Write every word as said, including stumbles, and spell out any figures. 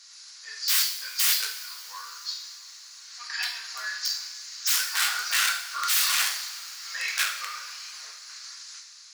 It's it's different words. What kind of words? It has that personal makeup of